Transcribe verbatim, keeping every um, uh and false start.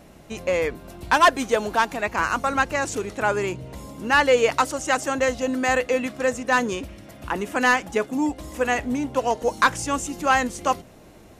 eh anga bije mun kan kene kan an balmakɛ Sori Traoré n'ale ye association des jeunes maires élus président ye ani fana jɛkulu fana min tɔgɔ ko action citoyenne stop